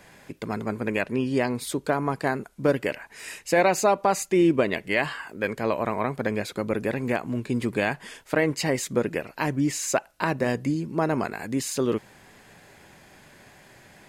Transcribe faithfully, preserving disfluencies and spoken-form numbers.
teman-teman pendengar nih yang suka makan burger. Saya rasa pasti banyak ya. Dan kalau orang-orang pada nggak suka burger, nggak mungkin juga franchise burger. Ah, bisa ada di mana-mana, di seluruh